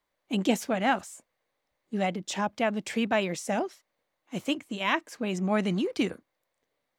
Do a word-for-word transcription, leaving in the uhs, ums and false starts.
And guess what else? You had to chop down the tree by yourself? I think the axe weighs more than you do.